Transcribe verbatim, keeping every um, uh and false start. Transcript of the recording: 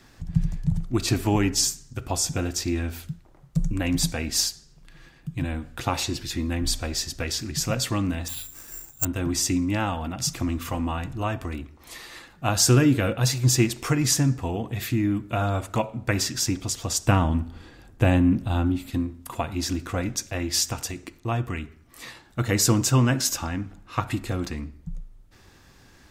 which avoids the possibility of namespace, you know, clashes between namespaces, basically. So let's run this, and there we see meow, and that's coming from my library. Uh, so there you go. As you can see, it's pretty simple. If you uh, have got basic C plus plus down, then um, you can quite easily create a static library. Okay, so until next time, happy coding.